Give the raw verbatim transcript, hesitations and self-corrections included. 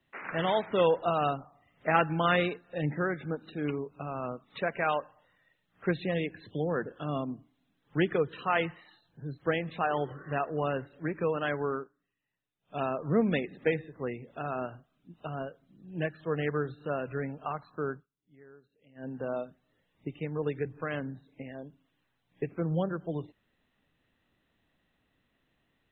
And also uh, add my encouragement to uh, check out Christianity Explored. Um, Rico Tice, whose brainchild that was, Rico and I were uh, roommates, basically, uh, uh, next-door neighbors uh, during Oxford years, and uh, became really good friends. And it's been wonderful to